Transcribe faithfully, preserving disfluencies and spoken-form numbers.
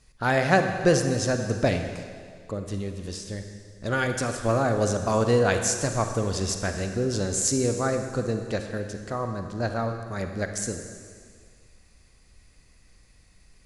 I had business at the bank, continued the visitor, and I thought while I was about it I'd step up to Missus Pettingill's and see if I couldn't get her to come and let out my black silk.